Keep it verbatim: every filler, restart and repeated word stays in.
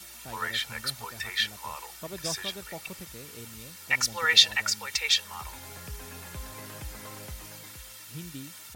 Exploration exploitation model. তবে দশটাদের পক্ষ থেকে এই নিয়ে exploration exploitation model হিন্দি